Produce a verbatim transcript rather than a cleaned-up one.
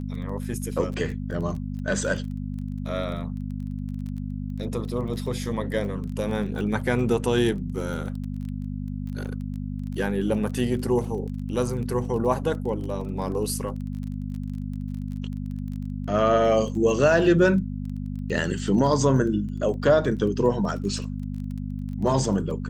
يعني هو في استفادة. اوكي تمام، اسأل. آه. انت بتقول بتخشوا مجانا، تمام. المكان ده طيب آه. آه. يعني لما تيجي تروحوا لازم تروحوا لوحدك ولا مع الأسرة؟ آه وغالبا يعني في معظم الأوقات أنت بتروح مع الأسرة، معظم الأوقات.